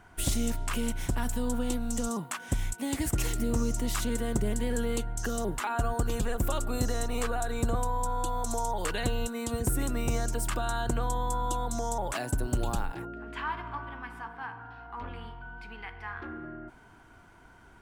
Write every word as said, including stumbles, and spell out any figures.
Shift get out the window. Niggas clapped it with the shit and then they let go. I don't even fuck with anybody no more. They ain't even see me at the spot no more. Ask them why. I'm tired of opening myself up, only to be let down.